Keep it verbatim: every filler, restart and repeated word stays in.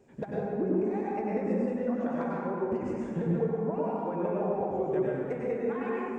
that the wicked in this city shall have no peace. They will run when no one pursues them. In the night